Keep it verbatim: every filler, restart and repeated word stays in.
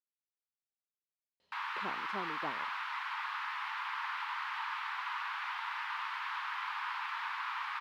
Come, tell me that.